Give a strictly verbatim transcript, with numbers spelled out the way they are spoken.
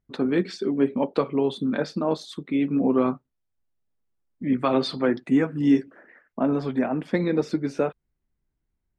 unterwegs, irgendwelchen Obdachlosen Essen auszugeben oder wie war das so bei dir? Wie waren das so die Anfänge, dass du gesagt